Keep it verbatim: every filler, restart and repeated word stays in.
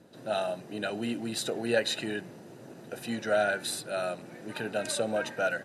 Um, you know, we we st- we executed a few drives. Um, we could have done so much better.